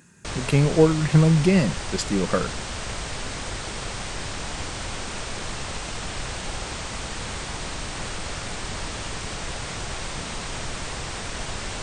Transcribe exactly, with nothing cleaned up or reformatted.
The king ordered him again to steal her.